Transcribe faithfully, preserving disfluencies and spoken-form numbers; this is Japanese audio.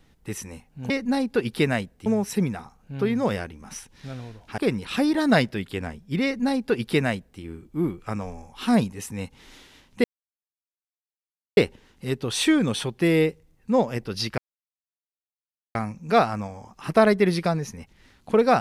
ですね、うん、でないといけないっていうこのセミナーというのをやります、うん、なるほど。保険に入らないといけない、入れないといけないっていうあの範囲ですね。で、でえー、と週の所定の、えー、と時間があの働いてる時間ですね。これが